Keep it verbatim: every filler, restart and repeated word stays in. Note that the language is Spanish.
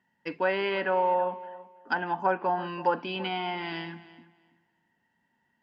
de cuero, a lo mejor con botines